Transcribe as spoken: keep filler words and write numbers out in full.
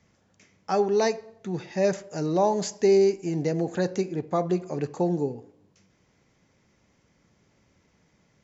I would like to have a long stay in Democratic Republic of the Congo.